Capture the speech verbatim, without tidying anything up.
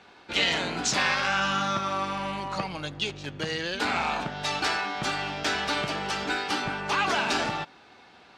In town, coming to get you, baby.